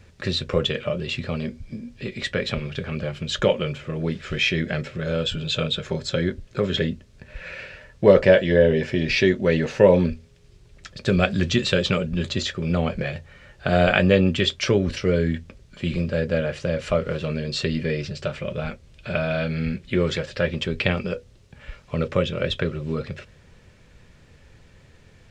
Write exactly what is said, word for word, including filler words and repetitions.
Because it's a project like this, you can't expect someone to come down from Scotland for a week for a shoot and for rehearsals and so on and so forth. So you obviously work out your area for your shoot, where you're from, to make legit, so it's not a logistical nightmare. Uh, and then just trawl through. If you can, they, they'll have their photos on there and C Vs and stuff like that. Um, you also have to take into account that on a project like this, people are working for